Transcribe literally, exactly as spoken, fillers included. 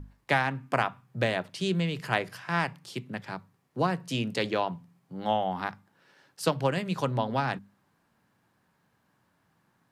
การปรับแบบที่ไม่มีใครคาดคิดนะครับว่าจีนจะยอมงอฮะส่งผลให้มีคนมองว่า